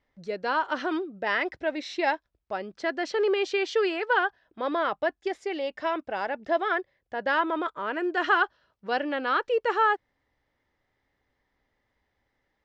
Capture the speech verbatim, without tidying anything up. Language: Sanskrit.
यदा अहं ब्याङ्क् प्रविश्य पञ्चदश निमेषेषु एव मम अपत्यस्य लेखां प्रारब्धवान् तदा मम आनन्दः वर्णनातीतः।